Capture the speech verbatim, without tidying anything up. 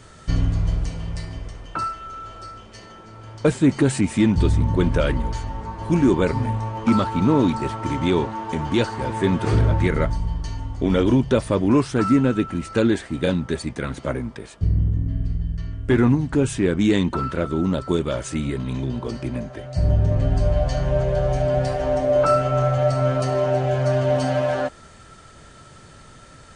Hace casi ciento cincuenta años, Julio Verne imaginó y describió, en Viaje al centro de la Tierra, una gruta fabulosa llena de cristales gigantes y transparentes. Pero nunca se había encontrado una cueva así en ningún continente.